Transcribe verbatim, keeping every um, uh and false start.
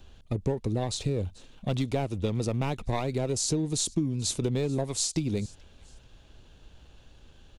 I brought the last here, and you gathered them as a magpie gathers silver spoons for the mere love of stealing.